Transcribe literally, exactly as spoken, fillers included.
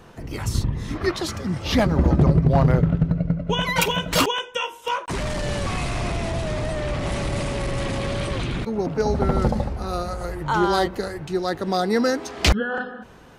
And yes, you just in general don't want to... What, what, what the fuck? We'll build a... Uh, do you uh, like? Uh, do you like a monument? Yeah.